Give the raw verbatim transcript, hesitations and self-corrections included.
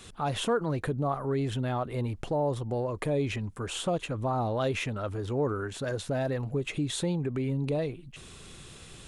I certainly could not reason out any plausible occasion for such a violation of his orders as that in which he seemed to be engaged.